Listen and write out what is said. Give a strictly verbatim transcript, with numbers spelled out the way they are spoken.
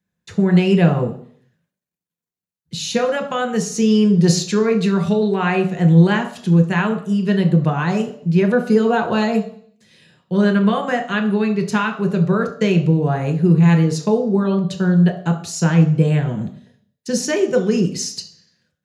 tornado showed up on the scene, destroyed your whole life, and left without even a goodbye? Do you ever feel that way? Well, in a moment, I'm going to talk with a birthday boy who had his whole world turned upside down, to say the least.